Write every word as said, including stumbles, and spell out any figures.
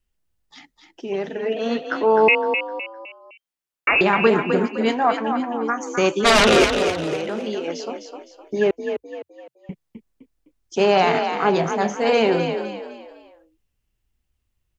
Qué rico. Ya, bueno, bueno, estoy viendo ahora mismo una serie de bomberos y eso. Y que allá se hace